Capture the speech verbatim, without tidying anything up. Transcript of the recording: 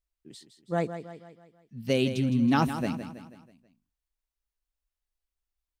Right. They do nothing.